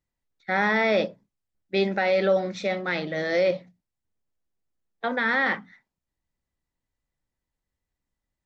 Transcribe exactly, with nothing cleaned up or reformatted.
ใช่บินไปลงเชียงใหม่เลยแล้วนะ